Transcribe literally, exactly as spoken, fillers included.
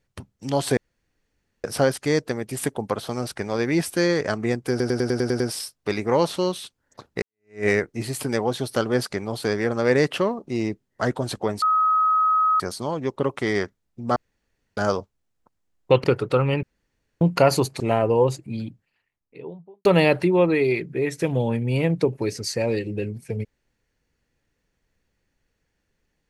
No sé, ¿sabes qué? Te metiste con personas que no debiste, ambientes peligrosos, eh, hiciste negocios tal vez que no se debieron haber hecho y hay consecuencias, ¿no? Yo creo que va a lado. Total- Totalmente. Son casos lados y eh, un punto negativo de, de este movimiento, pues, o sea, del, del feminismo